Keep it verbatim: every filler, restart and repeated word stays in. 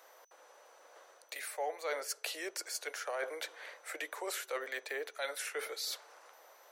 Die Form seines Kiels ist entscheidend für die Kursstabilität eines Schiffes.